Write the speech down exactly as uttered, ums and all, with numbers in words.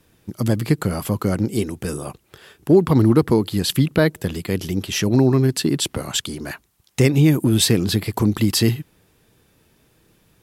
og hvad vi kan gøre for at gøre den endnu bedre. Brug et par minutter på at give os feedback. Der ligger et link i shownoterne til et spørgeskema. Den her udsendelse kan kun blive til,